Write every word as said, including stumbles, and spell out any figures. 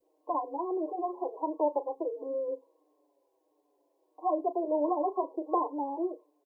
ก่อนหน้านี้ที่น้ำฝนทำตัวปกติดีใครจะไปรู้หรอว่าเขาคิดแบบนั้น